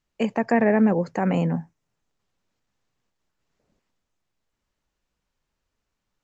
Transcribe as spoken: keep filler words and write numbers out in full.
esta carrera me gusta menos.